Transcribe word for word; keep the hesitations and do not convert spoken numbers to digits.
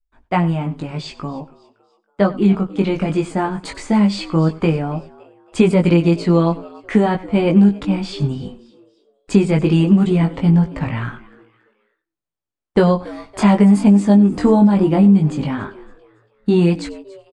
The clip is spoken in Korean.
땅에 앉게 하시고 떡 일곱 개를 가지사 축사하시고 떼어 제자들에게 주어 그 앞에 놓게 하시니 제자들이 무리 앞에 놓더라. 또 작은 생선 두어 마리가 있는지라 이에